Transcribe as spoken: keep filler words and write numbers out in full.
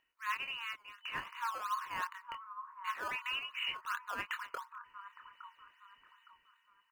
Raggedy Ann knew just how it all happened, and her remaining spotlight twinkled.